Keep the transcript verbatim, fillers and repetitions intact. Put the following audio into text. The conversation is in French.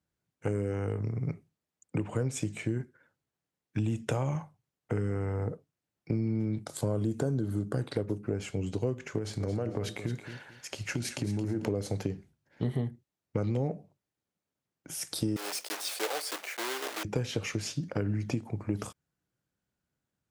Hem, le problème, c'est que l'État, heu, mmh, enfin, l'État ne veut pas que la population se drogue, tu vois? C'est normal parce que c'est quelque chose qui est mauvais pour la santé. Mmh. Maintenant, ce qui est ce qui est différent, c'est que l'État cherche aussi à lutter contre le trafic.